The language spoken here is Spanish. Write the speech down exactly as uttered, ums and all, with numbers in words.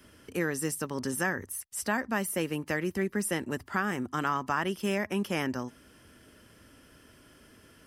Irresistible desserts. Start by saving thirty-three percent with Prime on all body care and candle.